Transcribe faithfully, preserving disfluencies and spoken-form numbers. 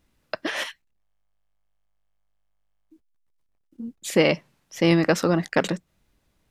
Sí, sí, me caso con Scarlett.